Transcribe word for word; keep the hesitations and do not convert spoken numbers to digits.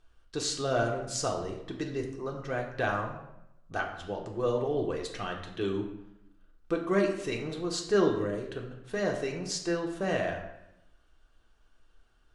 To slur and sully, to belittle and drag down, that was what the world always tried to do. But great things were still great, and fair things still fair.